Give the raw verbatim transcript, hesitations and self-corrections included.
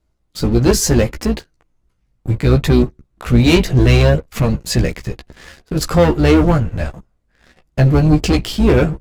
So with this selected, we go to create layer from selected. So it's called layer one now. And when we click here,